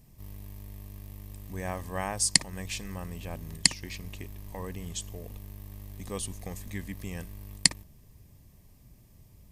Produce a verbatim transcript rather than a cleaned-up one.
we have R A S Connection Manager Administration Kit already installed because we've configured V P N.